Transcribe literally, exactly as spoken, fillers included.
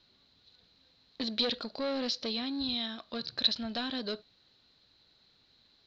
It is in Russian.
сбер какое расстояние от краснодара до